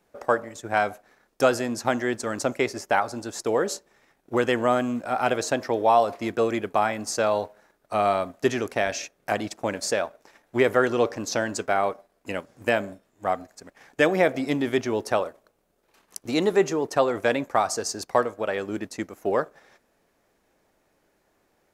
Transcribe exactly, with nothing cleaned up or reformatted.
partners who have dozens, hundreds, or in some cases thousands of stores, where they run uh, out of a central wallet the ability to buy and sell uh, digital cash at each point of sale. We have very little concerns about you know, them robbing the consumer. Then we have the individual teller. The individual teller vetting process is part of what I alluded to before.